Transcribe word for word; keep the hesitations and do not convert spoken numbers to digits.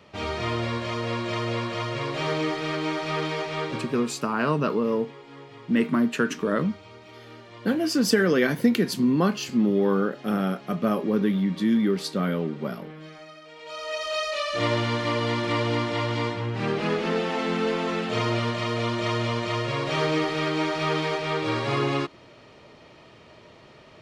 Particular style that will make my church grow? Not necessarily. I think it's much more uh, about whether you do your style well.